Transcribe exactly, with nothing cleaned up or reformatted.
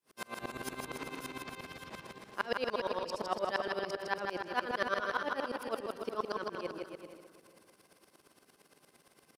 Abrimos ahora nuestra ventana a la información ambiental.